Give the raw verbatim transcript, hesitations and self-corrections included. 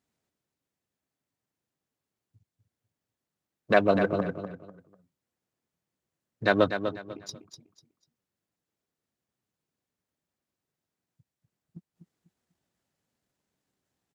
Dạ vâng, dạ vâng. Dạ vâng, dạ vâng.